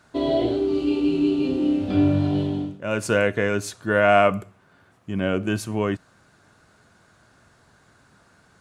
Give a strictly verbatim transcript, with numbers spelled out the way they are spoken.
Let's say, okay, let's grab, you know, this voice.